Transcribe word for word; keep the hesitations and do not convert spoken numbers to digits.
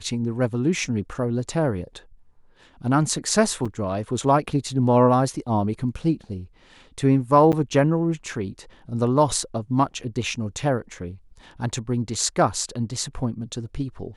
the revolutionary proletariat. An unsuccessful drive was likely to demoralize the army completely, to involve a general retreat and the loss of much additional territory, and to bring disgust and disappointment to the people.